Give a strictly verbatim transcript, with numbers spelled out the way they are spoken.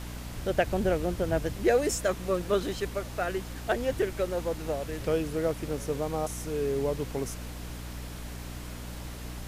To taką drogą to nawet Białystok może się pochwalić, a nie tylko Nowodwory. To jest droga finansowana z Ładu Polskiego.